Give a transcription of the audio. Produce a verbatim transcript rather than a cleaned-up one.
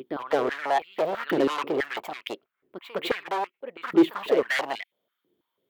ടൗണിലുള്ള എല്ലാ കടകളിലേക്കും ഞാൻ വിളിച്ചു നോക്കി. പക്ഷെ ഇവിടെ ഒരു ഡിഷ് വാഷർ ഉണ്ടായിരുന്നില്ല.